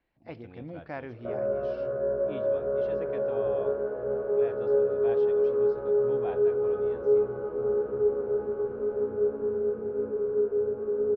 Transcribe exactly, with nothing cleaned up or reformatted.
Egyébként munkaerőhiány is. Így van. És ezeket a, lehet azt mondani, válságos időszakot próbálták valamilyen szinten